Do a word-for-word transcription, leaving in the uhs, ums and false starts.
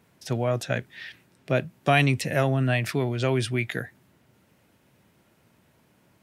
It's the wild type. But binding to L one ninety-four was always weaker.